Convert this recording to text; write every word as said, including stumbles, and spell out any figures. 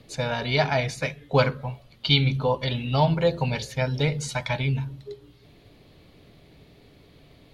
se daría a este cuerpo químico el nombre comercial de sacarina.